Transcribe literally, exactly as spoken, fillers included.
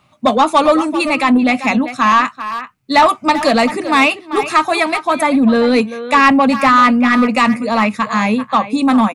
บอกว่า follow รุ่นพี่ในการดูแลแขกลูกค้าแล้วมันเกิดอะไรขึ้นไหมลูกค้าเขายังไม่พอใจอยู่เลยการบริการงานบริการคืออะไรคะไอซ์ตอบพี่มาหน่อย